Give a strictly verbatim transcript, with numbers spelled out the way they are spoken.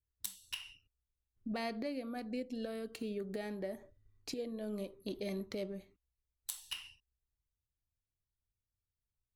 Bar ndege madit loyo ki Uganda tye nonge i Entebbe.